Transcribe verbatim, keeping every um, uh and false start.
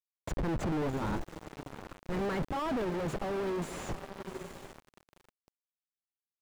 come to me a lot. And my father was always